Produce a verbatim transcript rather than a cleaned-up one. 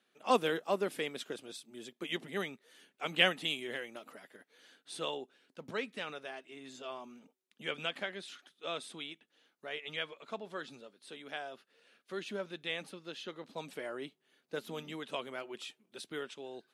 other other famous Christmas music, but you're hearing, I'm guaranteeing you're hearing Nutcracker. So the breakdown of that is um, you have Nutcracker uh, Suite, right? And you have a couple versions of it. So you have, first you have the Dance of the Sugar Plum Fairy. That's the one you were talking about, which the spiritual